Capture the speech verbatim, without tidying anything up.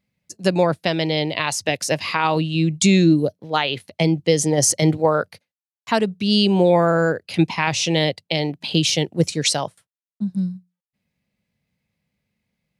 the more feminine aspects of how you do life and business and work, how to be more compassionate and patient with yourself. Mm-hmm.